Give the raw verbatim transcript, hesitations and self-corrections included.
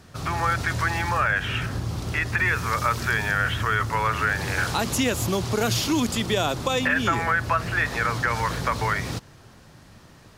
Думаю, ты понимаешь и трезво оцениваешь свое положение. Отец, ну прошу тебя, пойми. Это мой последний разговор с тобой.